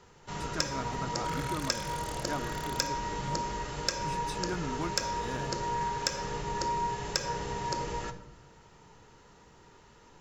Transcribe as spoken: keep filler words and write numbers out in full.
직장생활 하다가 육 개월 만에 계약을 했거든요. 구십칠 년 유월 달에